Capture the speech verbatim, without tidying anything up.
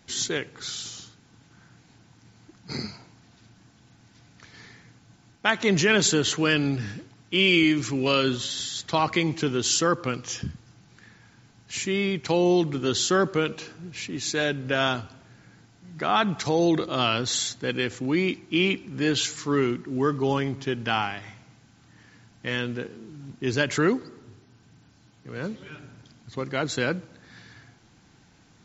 six. Back in Genesis, when Eve was talking to the serpent, she told the serpent, she said, uh, God told us that if we eat this fruit, we're going to die. And is that true? Amen? That's what God said.